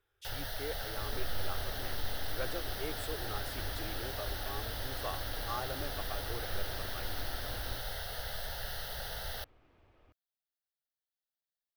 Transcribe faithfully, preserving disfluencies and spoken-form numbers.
شید کے ایام خلافت میں رجب ایک سو اناسی ہجری میں بمقام کوفہ عالم بقا کو رحلت فرمائی۔